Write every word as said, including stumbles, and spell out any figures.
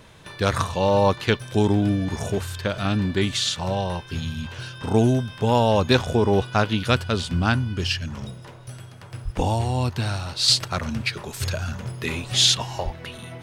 در خاک غرور خفته اند ای ساقی، رو باده خور و حقیقت از من بشنو. باد است هر آنچه گفته اند ای ساقی.